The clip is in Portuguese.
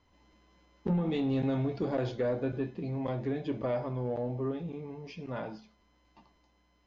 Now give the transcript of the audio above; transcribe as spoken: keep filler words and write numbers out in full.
Uma menina muito rasgada detém uma grande barra no ombro em um ginásio.